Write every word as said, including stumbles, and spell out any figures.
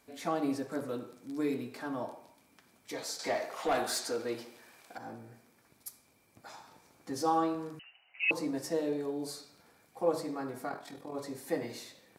The Chinese equivalent really cannot just get close to the um, design, quality materials, quality manufacture, quality finish